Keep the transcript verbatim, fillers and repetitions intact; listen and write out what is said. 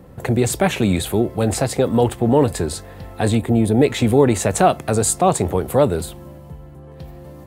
It can be especially useful when setting up multiple monitors, as you can use a mix you've already set up as a starting point for others.